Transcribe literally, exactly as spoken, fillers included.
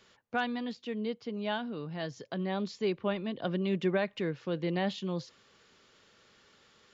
Prime Minister Netanyahu has announced the appointment of a new director for the National